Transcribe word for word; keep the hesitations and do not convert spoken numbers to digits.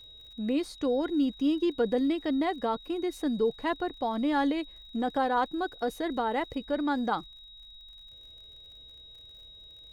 में स्टोर नीतियें गी बदलने कन्नै गाह्कें दे संदोखै पर पौने आह्‌ले नकारात्मक असर बारै फिकरमंद आं।